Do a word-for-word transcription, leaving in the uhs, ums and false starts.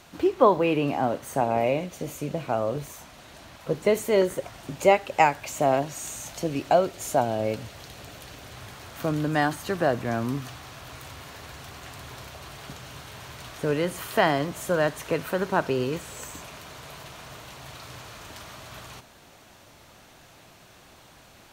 people waiting outside to see the house. But this is deck access to the outside from the master bedroom. So it is fenced, so that's good for the puppies.